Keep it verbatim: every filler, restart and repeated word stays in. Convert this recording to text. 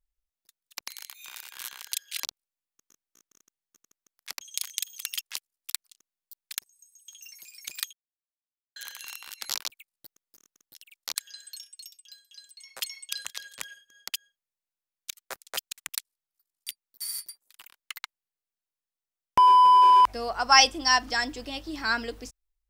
तो अब I think आप जान चुके हैं कि हाँ हम लोग